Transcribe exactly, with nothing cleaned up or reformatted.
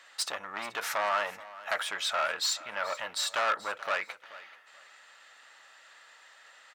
and redefine exercise, you know, and start with like